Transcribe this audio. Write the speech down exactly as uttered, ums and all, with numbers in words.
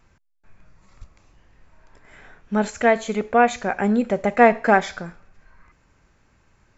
морская черепашка анита такая кашка